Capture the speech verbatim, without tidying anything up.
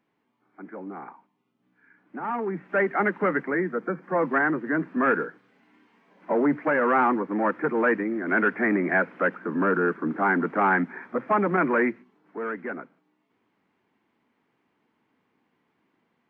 Until now. Now we state unequivocally that this program is against murder. Oh, we play around with the more titillating and entertaining aspects of murder from time to time, but fundamentally, we're against it.